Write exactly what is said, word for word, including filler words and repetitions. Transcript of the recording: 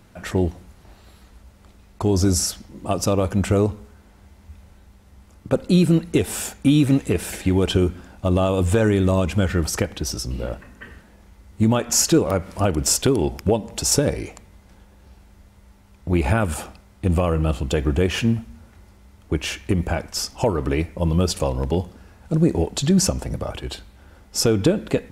natural causes outside our control. But even if, even if you were to allow a very large measure of skepticism there, you might still, I, I would still want to say, we have environmental degradation, which impacts horribly on the most vulnerable, and we ought to do something about it. So don't get